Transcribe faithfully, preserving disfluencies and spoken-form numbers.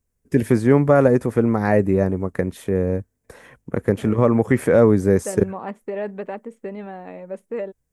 التلفزيون بقى لقيته فيلم عادي يعني، ما كانش ما كانش اللي هو المخيف قوي زي ده السينما. المؤثرات بتاعت السينما بس هي